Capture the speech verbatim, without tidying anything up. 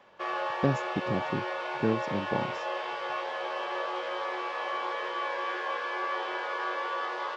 Best be careful, girls and boys.